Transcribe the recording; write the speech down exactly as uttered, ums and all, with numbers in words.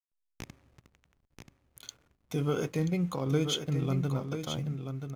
They were attending college in London at the time.